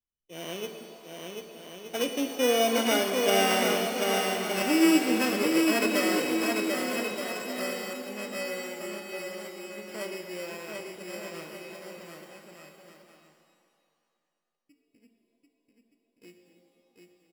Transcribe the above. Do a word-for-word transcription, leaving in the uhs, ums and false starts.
I listen to